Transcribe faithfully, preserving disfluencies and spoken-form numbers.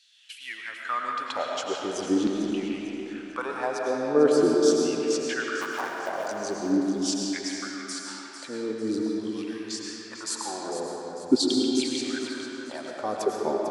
Few have come into touch with his vision of beauty, but it has been mercilessly misinterpreted by thousands of ruthless experts, terror musical waters, in the school world, the students' researchers, and the concert hall.